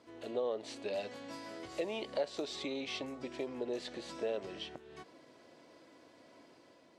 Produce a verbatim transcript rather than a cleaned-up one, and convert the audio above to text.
announced that any association between meniscus damage